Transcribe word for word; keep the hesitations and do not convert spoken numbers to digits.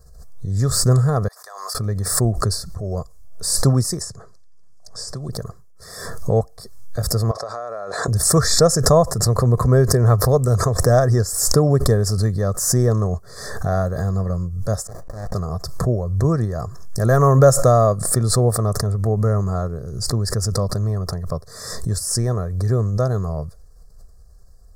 Just den här veckan så lägger fokus på stoicism, stoikerna. Och eftersom att det här är det första citatet som kommer komma ut i den här podden och det är just stoiker, så tycker jag att Zeno är en av de bästa att påbörja, eller en av de bästa filosoferna att kanske påbörja de här stoiska citaten med, med tanke på att just Zeno är grundaren av